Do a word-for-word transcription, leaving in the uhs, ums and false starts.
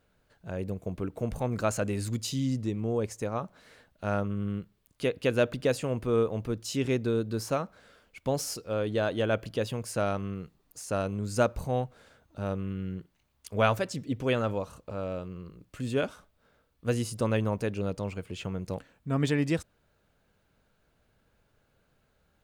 Euh, et donc, on peut le comprendre grâce à des outils, des mots, et cetera. Euh, que, quelles applications on peut, on peut tirer de, de ça ? Je pense qu'il euh, y, a, y a l'application que ça, ça nous apprend. Euh, ouais, en fait, il, il pourrait y en avoir euh, plusieurs. Vas-y, si tu en as une en tête, Jonathan, je réfléchis en même temps. Non, mais j'allais dire...